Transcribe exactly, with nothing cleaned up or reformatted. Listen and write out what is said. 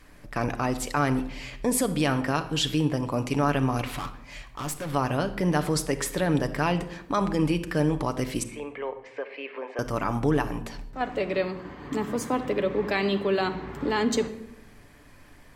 ca în alți ani, însă Bianca își vinde în continuare marfa. Astă vară, când a fost extrem de cald, m-am gândit că nu poate fi simplu să fii vânzător ambulant. Foarte greu. A fost foarte greu cu canicula. La început